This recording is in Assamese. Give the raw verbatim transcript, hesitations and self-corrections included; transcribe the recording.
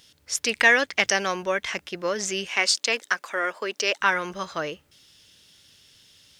ষ্টিকাৰত এটা নম্বৰ থাকিব যি হেশ্বটেগ আখৰৰ সৈতে আৰম্ভ হয়।